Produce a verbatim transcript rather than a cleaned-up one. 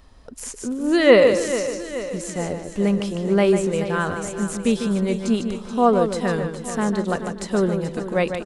"What's this?" he said, blinking lazily at Alice, and speaking in a deep, hollow tone that sounded like the tolling of a great